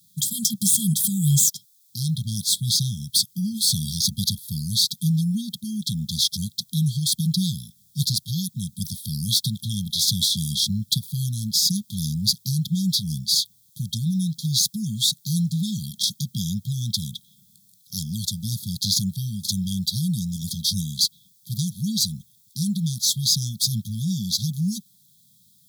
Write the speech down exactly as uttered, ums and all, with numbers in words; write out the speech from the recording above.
twenty percent forest. Andermatt Swiss Alps also has a bit of forest in the Riedbaden district in Hospendale. It has partnered with the Forest and Climate Association to finance saplings and maintenance. Predominantly spruce and larch are being planted. A lot of effort is involved in maintaining the little trees. For that reason, Andermatt Swiss Alps employees have